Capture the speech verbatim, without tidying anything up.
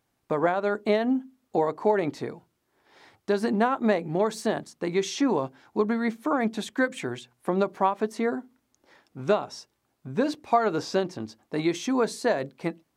but rather in or according to. Does it not make more sense that Yeshua would be referring to scriptures from the prophets here? Thus, this part of the sentence that Yeshua said can